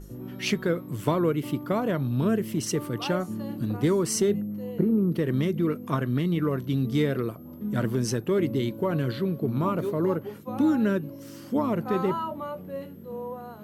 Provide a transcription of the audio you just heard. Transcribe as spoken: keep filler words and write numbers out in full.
și că valorificarea mărfii se făcea îndeosebi prin intermediul armenilor din Gherla, iar vânzătorii de icoane ajung cu marfa lor până foarte de